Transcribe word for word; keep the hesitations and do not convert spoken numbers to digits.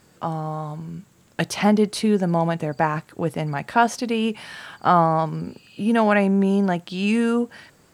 um, attended to the moment they're back within my custody. Um, you know what I mean? Like, you